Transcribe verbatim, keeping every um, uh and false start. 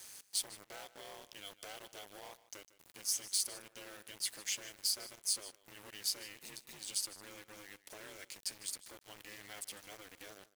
sort of a battle, you know, battled that walk that gets things started there against Crochet in the seventh. So, I mean, what do you say? He's, he's just a really, really good player that continues to put one game after another together.